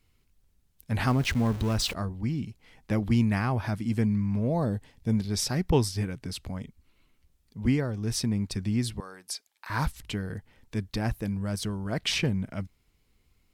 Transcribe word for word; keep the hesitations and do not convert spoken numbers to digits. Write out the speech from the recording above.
And how much more blessed are we that we now have even more than the disciples did at this point. We are listening to these words after the death and resurrection of